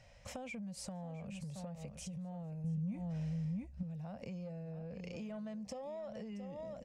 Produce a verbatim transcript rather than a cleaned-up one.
Enfin, je me sens, enfin, je, je me sens, sens effectivement euh, nue, euh, nue, voilà, et, euh, et, et en même temps, et en même temps euh,